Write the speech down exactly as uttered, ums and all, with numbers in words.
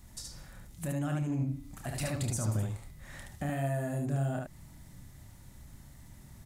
than not even attempting something. And uh,